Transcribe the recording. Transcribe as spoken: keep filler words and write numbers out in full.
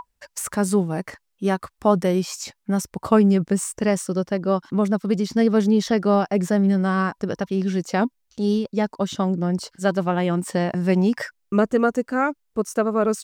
wskazówek, jak podejść na spokojnie, bez stresu do tego, można powiedzieć, najważniejszego egzaminu na tym etapie ich życia i jak osiągnąć zadowalający wynik. Matematyka, podstawowa roz,